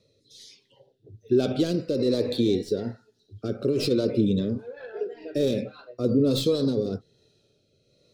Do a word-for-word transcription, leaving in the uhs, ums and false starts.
La pianta della chiesa, a croce latina, è ad una sola navata.